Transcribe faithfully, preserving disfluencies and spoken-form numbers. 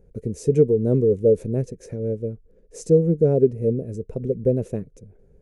A considerable number of low fanatics, however, still regarded him as a public benefactor.